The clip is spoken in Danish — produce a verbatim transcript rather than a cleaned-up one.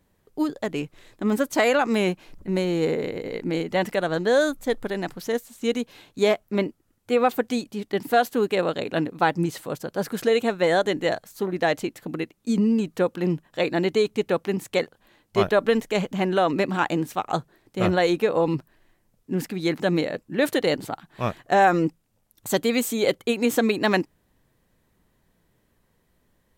ud af det. Når man så taler med, med, med danskere, der har været med tæt på den her proces, så siger de, ja, men det var fordi, de, den første udgave af reglerne var et misfoster. Der skulle slet ikke have været den der solidaritetskomponent inde i Dublin-reglerne. Det er ikke det, Dublin skal. Det Nej. Dublin skal handle om, hvem har ansvaret. Det ja. handler ikke om, nu skal vi hjælpe dig med at løfte det ansvar. Um, så det vil sige, at egentlig så mener man,